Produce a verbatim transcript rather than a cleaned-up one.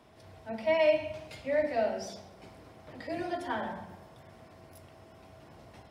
Okay, here it goes. Hakuna Matata.